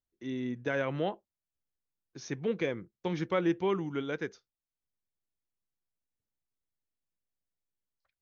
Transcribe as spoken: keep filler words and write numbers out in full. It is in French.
Et derrière moi, c'est bon quand même, tant que j'ai pas l'épaule ou le- la tête.